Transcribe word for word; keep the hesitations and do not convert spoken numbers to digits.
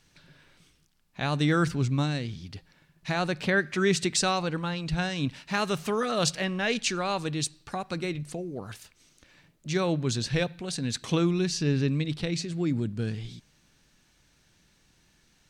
how the earth was made, how the characteristics of it are maintained, how the thrust and nature of it is propagated forth. Job was as helpless and as clueless as in many cases we would be.